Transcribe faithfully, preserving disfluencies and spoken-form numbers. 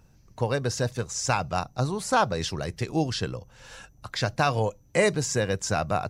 קורא בספר סבא, אז הוא סבא, יש אולי תיאור שלו. כשאתה רואה בסרט סבא,